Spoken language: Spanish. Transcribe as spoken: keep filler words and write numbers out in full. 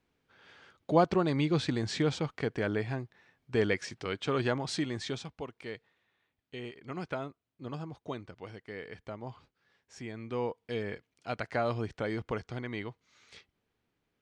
Cuatro enemigos silenciosos que te alejan del éxito. De hecho, los llamo silenciosos porque eh, no, nos están, no nos damos cuenta pues, de que estamos siendo eh, atacados o distraídos por estos enemigos.